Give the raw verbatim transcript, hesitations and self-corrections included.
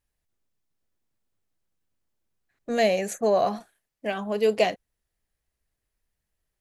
没错，然后就感